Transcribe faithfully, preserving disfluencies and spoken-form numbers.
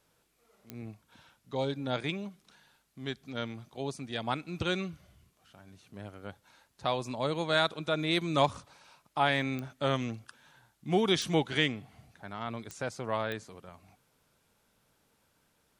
Ein goldener Ring mit einem großen Diamanten drin, wahrscheinlich mehrere tausend Euro wert. Und daneben noch ein ähm, Modeschmuckring, keine Ahnung, Accessorize oder